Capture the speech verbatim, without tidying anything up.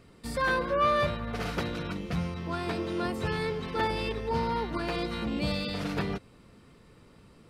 Someone, when my friend played war with me.